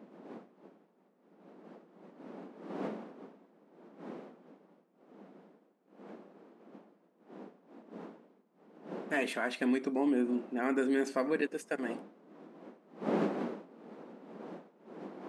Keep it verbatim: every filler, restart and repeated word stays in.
É, eu acho que é muito bom mesmo. É uma das minhas favoritas também.